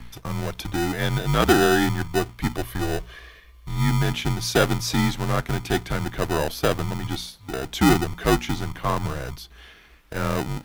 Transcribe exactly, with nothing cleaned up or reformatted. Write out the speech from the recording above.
on what to do. And another area in your book, People Fuel, you mentioned the seven C's. We're not going to take time to cover all seven. Let me just, uh, two of them, coaches and comrades. Uh,